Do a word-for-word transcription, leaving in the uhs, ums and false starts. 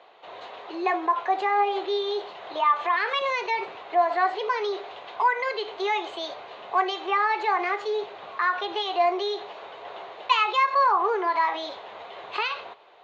लंबक जाएगी लिया भरा मैनू इधर रोज़ा सी बनी ओनू दित्ती हुई सी ओने ब्याह जाना सी आके दे देंदी पै गया भोग हुण ओहदा भी है।